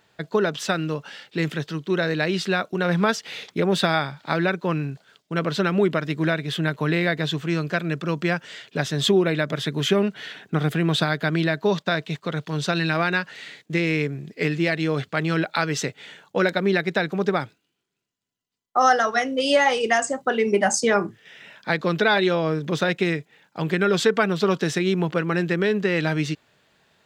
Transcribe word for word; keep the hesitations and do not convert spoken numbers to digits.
colapsando la infraestructura de la isla una vez más, y vamos a hablar con una persona muy particular, que es una colega que ha sufrido en carne propia la censura y la persecución. Nos referimos a Camila Costa, que es corresponsal en La Habana del diario español A B C. Hola Camila, ¿qué tal? ¿Cómo te va? Hola, buen día y gracias por la invitación. Al contrario, vos sabés que, aunque no lo sepas, nosotros te seguimos permanentemente, las visitas